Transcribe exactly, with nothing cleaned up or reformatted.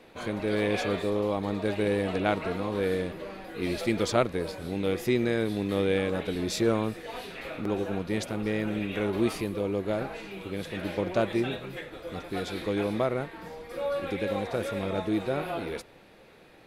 Gente, de, sobre todo amantes de, del arte, ¿no? de, y distintos artes, el mundo del cine, el mundo de la televisión. Luego, como tienes también red wifi en todo el local, tú tienes con tu portátil, nos pides el código en barra y tú te conectas de forma gratuita y ves.